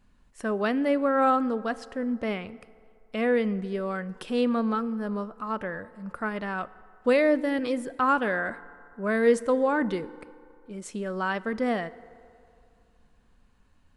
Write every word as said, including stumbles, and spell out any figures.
So when they were on the western bank, Arinbjorn came among them of Otter and cried out, "Where then is Otter? Where is the Warduke? Is he alive or dead?"